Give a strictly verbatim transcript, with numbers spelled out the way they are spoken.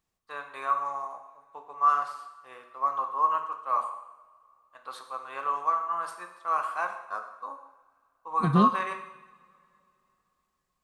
estén, digamos, un poco más eh, tomando todo nuestro trabajo. Entonces, cuando ya los humanos no necesiten trabajar tanto, como que todos Ujú. deberían